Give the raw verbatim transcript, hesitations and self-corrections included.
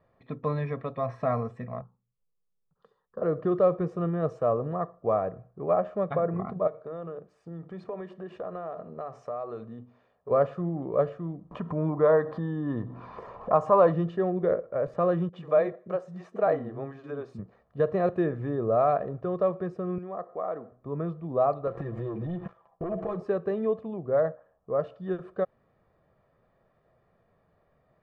que tu planejou pra tua sala, sei lá? Cara, o que eu tava pensando na minha sala? Um aquário. Eu acho um aquário muito Aquário. bacana, sim, principalmente deixar na, na sala ali. Eu acho, acho, tipo, um lugar que. A sala a gente é um lugar. A sala a gente vai pra se distrair, vamos dizer assim. Já tem a T V lá, então eu tava pensando em um aquário, pelo menos do lado da T V ali, ou pode ser até em outro lugar. Eu acho que ia ficar